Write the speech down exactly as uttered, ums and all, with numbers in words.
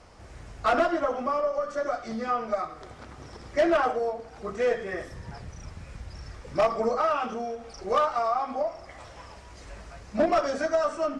anabira kumalo otchedwa Inyanga kenako Kutete. Magulu a anthu wa Aambo mumapezekaso